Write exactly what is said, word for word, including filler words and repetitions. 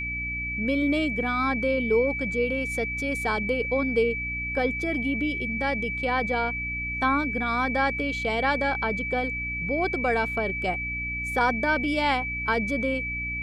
मिलने ग्रांऽ दे लोक जेह्ड़े सच्चे साद्दे होंदे कल्चर गी बी इं'दा दिक्खेआ जा तां ग्रांऽ दा ते शैह्‌रा दा अजकल बोह्त बड़ा फर्क ऐ साद्दा बी ऐ अज्ज दे